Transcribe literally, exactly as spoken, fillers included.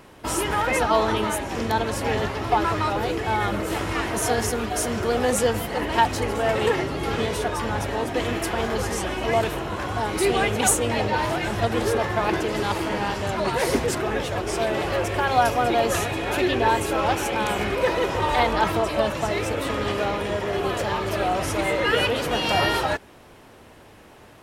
Professor Hollings, none of us really quite got going. Um, I saw some, some glimmers of, of patches where we you know, struck some nice balls, but in between there's just a lot of um, swinging missing and, and probably just not proactive enough around um, scoring shots. So it's kind of like one of those tricky nights for us. Um, and I thought Perth played exceptionally well and they're a really good team as well. So yeah, we just went close.